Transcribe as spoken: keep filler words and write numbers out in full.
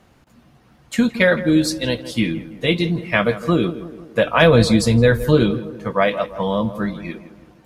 Two caribous in a queue, they didn't have a clue that I was using their flue to write a poem for you.